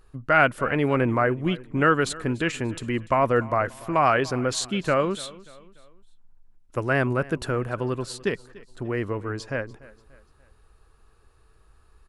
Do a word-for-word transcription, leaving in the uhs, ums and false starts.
Bad for anyone in my weak, nervous condition to be bothered by flies and mosquitoes." The lamb let the toad have a little stick to wave over his head.